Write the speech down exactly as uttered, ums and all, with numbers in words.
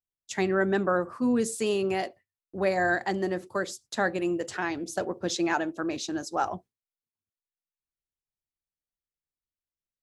trying to remember who is seeing it, where, and then of course, targeting the times that we're pushing out information as well.